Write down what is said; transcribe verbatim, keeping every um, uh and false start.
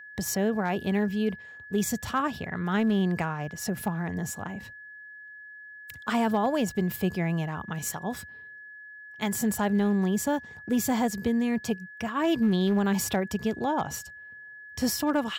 episode where I interviewed Lisa Tahir, my main guide so far in this life. I have always been figuring it out myself. And since I've known Lisa, Lisa has been there to guide me when I start to get lost, to sort of